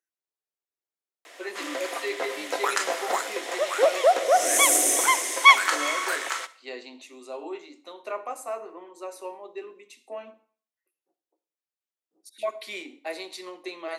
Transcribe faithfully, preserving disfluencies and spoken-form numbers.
Por exemplo, pode ser que a gente chegue num ponto que a gente fala que a gente usa hoje estão ultrapassadas, vamos usar só o modelo Bitcoin. Só que a gente não tem mais